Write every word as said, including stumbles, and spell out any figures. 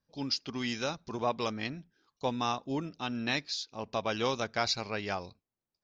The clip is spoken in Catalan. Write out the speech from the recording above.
Construïda, probablement, com a un annex al pavelló de caça reial.